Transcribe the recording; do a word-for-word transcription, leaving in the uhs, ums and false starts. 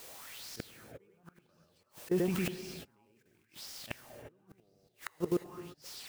fifty